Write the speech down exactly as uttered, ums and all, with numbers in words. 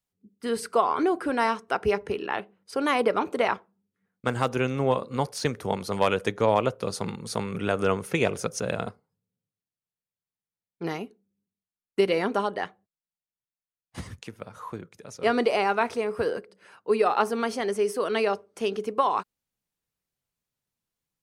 du ska nog kunna äta p-piller. Så nej, det var inte det. Men hade du nå- något symptom som var lite galet då, som, som ledde dem fel så att säga? Nej, det är det jag inte hade. Gud vad sjukt alltså. Ja, men det är verkligen sjukt. Och jag, alltså man känner sig så, när jag tänker tillbaka.